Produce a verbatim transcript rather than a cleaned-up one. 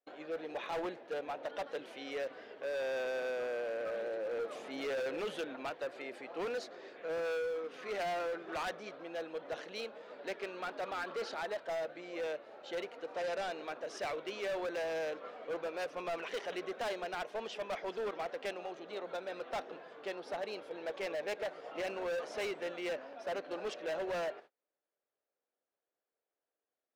يظهر محاولة معناتها قتل في في نزل معناتها في في تونس فيها العديد من المدخلين، لكن معناتها ما عندهاش علاقة بشركة الطيران معناتها السعودية، ولا ربما فما الحقيقة لي ديتاي ما نعرفهمش. فما حضور معناتها كانوا موجودين ربما من الطاقم كانوا ساهرين في المكان هذاك، لأنه السيد اللي صارت له المشكلة هو